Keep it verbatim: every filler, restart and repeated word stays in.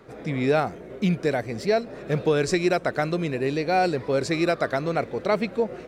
Actividad interagencial en poder seguir atacando minería ilegal, en poder seguir atacando narcotráfico